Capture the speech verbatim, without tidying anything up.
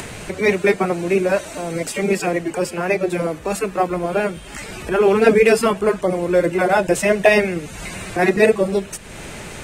எதுவுமே ரிப்ளை பண்ண முடியல. Extremely sorry. பிகாஸ் நானே கொஞ்சம் பர்சனல் ப்ராப்ளமால என்னால் ஒழுங்காக வீடியோஸும் அப்லோட் பண்ண முடியல ரெகுலராக. அட் த சேம் டைம் நிறைய பேருக்கு வந்து